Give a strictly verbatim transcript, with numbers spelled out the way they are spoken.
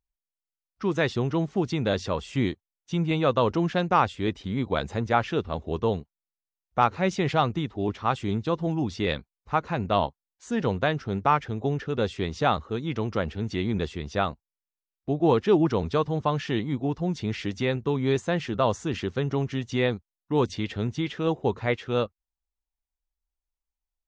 住在雄中附近的小旭，今天要到中山大学体育馆参加社团活动。打开线上地图查询交通路线，他看到四种单纯搭乘公车的选项和一种转乘捷运的选项。不过这五种交通方式预估通勤时间都约三十到四十分钟之间，若骑乘机车或开车，